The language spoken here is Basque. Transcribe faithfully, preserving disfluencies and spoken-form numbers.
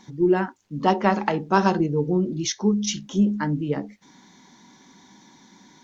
modula dakar aipagarri dugun disko txiki handiak.